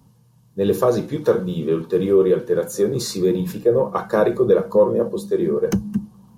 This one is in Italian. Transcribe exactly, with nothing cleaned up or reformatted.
Nelle fasi più tardive ulteriori alterazioni si verificano a carico della cornea posteriore.